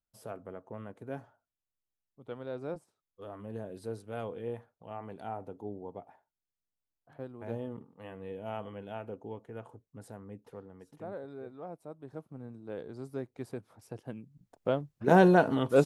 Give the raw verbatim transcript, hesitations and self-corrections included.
على البلكونة كده، وتعملها ازاز. واعملها ازاز بقى وايه، واعمل قاعدة جوه بقى. حلو ده. فاهم يعني، اعمل قاعدة جوه كده، اخد مثلا متر ولا بس انت مترين عارف ال- كده. الواحد ساعات بيخاف من الازاز ده يتكسر مثلا، أنت فاهم. لا لا، ما بس